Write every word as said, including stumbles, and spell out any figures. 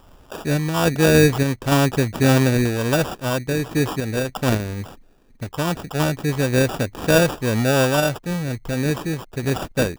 Imago and parts of Germany are less audacious in their claims. The consequences of their success were more lasting and pernicious to the state.